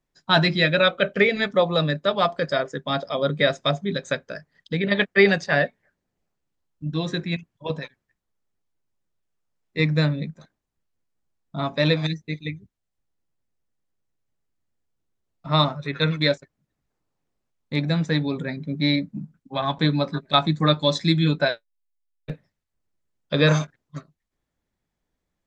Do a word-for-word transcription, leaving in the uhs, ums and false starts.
हाँ देखिए, अगर आपका ट्रेन में प्रॉब्लम है तब आपका चार से पांच आवर के आसपास भी लग सकता है, लेकिन अगर ट्रेन अच्छा है, दो से तीन बहुत है। एकदम एकदम। हाँ पहले मैच देख लेंगे। हाँ रिटर्न भी आ सकता है, एकदम सही बोल रहे हैं, क्योंकि वहां पे मतलब काफी थोड़ा कॉस्टली भी होता है। अगर